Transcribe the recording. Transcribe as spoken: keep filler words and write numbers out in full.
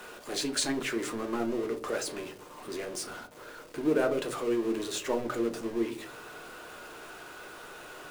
I seek sanctuary from a man that would oppress me, was the answer. The good abbot of Holywood is a strong pillar to the weak.